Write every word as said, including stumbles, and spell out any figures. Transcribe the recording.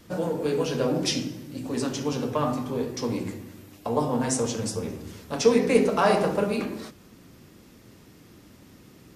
Ono koji može da uči i koji znači može da pamti, to je čovjek. Allahova najsavršeniji stvorenje. Znači ovi pet ajeta prvi